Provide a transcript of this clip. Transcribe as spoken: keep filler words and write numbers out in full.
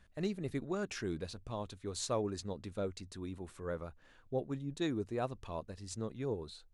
And even if it were true that a part of your soul is not devoted to evil forever, what will you do with the other part that is not yours?